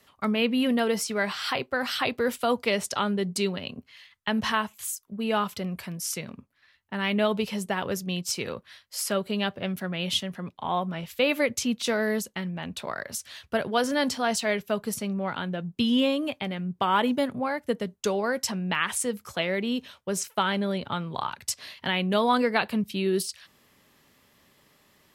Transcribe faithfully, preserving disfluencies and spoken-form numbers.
Or maybe you notice you are hyper, hyper focused on the doing. Empaths, we often consume. And I know because that was me too, soaking up information from all my favorite teachers and mentors. But it wasn't until I started focusing more on the being and embodiment work that the door to massive clarity was finally unlocked. And I no longer got confused